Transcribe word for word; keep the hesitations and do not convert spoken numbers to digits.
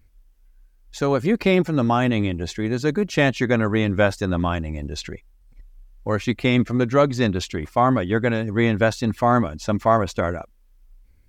So if you came from the mining industry, there's a good chance you're going to reinvest in the mining industry. Or if you came from the drugs industry, pharma, you're going to reinvest in pharma, in some pharma startup.